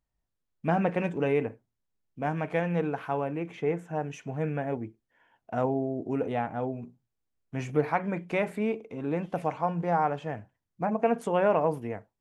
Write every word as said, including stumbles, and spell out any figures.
مهما كانت قليلة، مهما كان اللي حواليك شايفها مش مهمة قوي، او قل- يعني او مش بالحجم الكافي اللي انت فرحان بيها علشان، مهما كانت صغيرة قصدي يعني.